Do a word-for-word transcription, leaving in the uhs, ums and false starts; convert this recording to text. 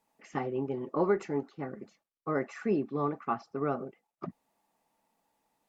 exciting than an overturned carriage or a tree blown across the road.